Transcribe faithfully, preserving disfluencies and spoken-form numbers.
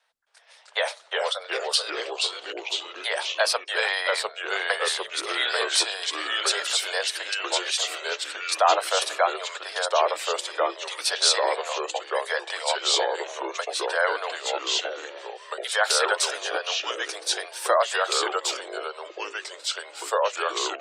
Ja, ja, over sådan lidt tid, lidt tid. Ja, altså, øh, altså, øh, altså, vi skal helt ned til, til efter finanskrisen, hvor vi starter første gang jo med det her, starter første gang jo digitalisering og bygge alt det op. Man kan sige, der er jo nogle iværksættertrin eller nogle udviklingstrin før iværksættertrin eller nogle udviklingstrin før